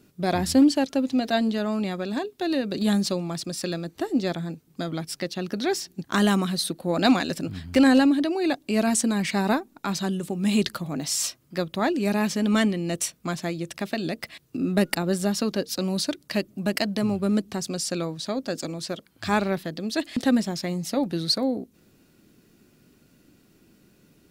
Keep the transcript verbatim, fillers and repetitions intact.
በራስም ሰርተ ብትመጣ እንጀራውን ያበልሃል ያንሰው ማስመሰለ መጣ እንጀራህን መብላት እስከቻልክ ድረስ አላማህ እሱ ከሆነ ማለት ነው ግን አላማህ ደግሞ የራስን አሻራ አሳልፎ መሄድ ከሆነስ ገብቷል የራስን ማንነት ማሳየት ከፈለክ በቃ በዛ ሰው ተጽኖ ስር በቀደመው በመታስመስለው ሰው ተጽኖ ስር ካረፈ ድምጽ ተመሳሳይን ሰው ብዙ ሰው